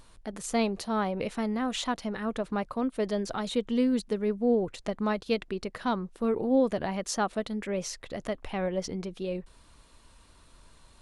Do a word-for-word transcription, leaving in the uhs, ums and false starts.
At the same time, if I now shut him out of my confidence, I should lose the reward that might yet be to come for all that I had suffered and risked at that perilous interview.